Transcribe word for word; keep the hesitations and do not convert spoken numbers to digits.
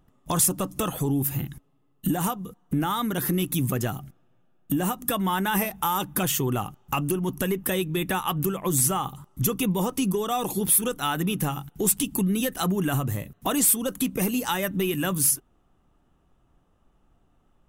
और सतहत्तर हरूफ हैं। लहब नाम रखने की वजह, लहब का माना है आग का शोला। अब्दुल मुत्तलिब का एक बेटा अब्दुल उज़्ज़ा जो कि बहुत ही गोरा और खूबसूरत आदमी था, उसकी कुन्नियत अबू लहब है। और इस सूरत की पहली आयत में ये लफ्ज